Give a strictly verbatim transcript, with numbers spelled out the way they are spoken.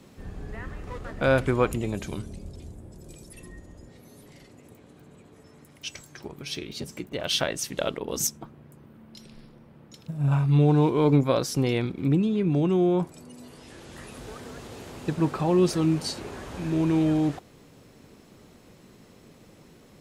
Äh, wir wollten Dinge tun. Struktur beschädigt. Jetzt geht der Scheiß wieder los. Äh, Mono irgendwas. Nee, Mini, Mono, Diplocaulus und Mono...